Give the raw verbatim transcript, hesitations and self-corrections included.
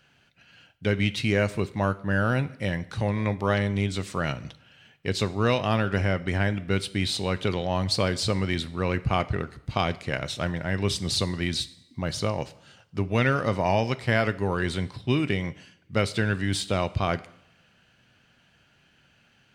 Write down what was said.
W T F with Marc Maron and Conan O'Brien Needs a Friend. It's a real honor to have Behind the Bits be selected alongside some of these really popular podcasts. I mean, I listen to some of these myself. The winner of all the categories, including Best Interview Style Podcast.